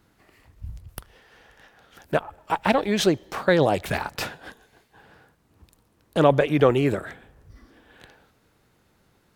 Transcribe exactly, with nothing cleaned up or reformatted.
Now, I don't usually pray like that. And I'll bet you don't either.